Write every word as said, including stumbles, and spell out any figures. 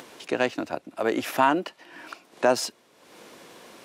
gerechnet hatten. Aber ich fand, dass